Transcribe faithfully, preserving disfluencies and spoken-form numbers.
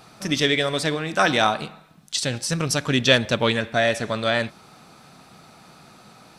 Ti dicevi che non lo seguono in Italia, c'è sempre un sacco di gente poi nel paese quando entri.